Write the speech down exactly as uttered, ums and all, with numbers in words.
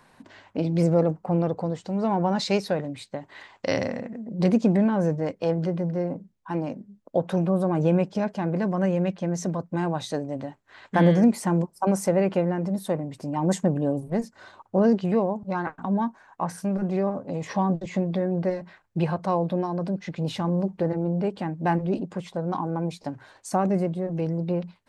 E, Biz böyle bu konuları konuştuğumuz zaman bana şey söylemişti. E, dedi ki Birnaz dedi evde dedi hani oturduğu zaman yemek yerken bile bana yemek yemesi batmaya başladı dedi. Ben de Hmm. dedim ki sen bu sana severek evlendiğini söylemiştin. Yanlış mı biliyoruz biz? O dedi ki yok yani ama aslında diyor e, şu an düşündüğümde bir hata olduğunu anladım. Çünkü nişanlılık dönemindeyken ben diyor ipuçlarını anlamıştım. Sadece diyor belli bir